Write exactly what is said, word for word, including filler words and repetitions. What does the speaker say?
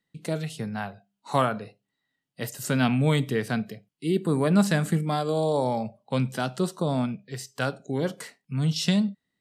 regional. Órale, esto suena muy interesante. Y pues bueno, se han firmado contratos con Stadtwerke München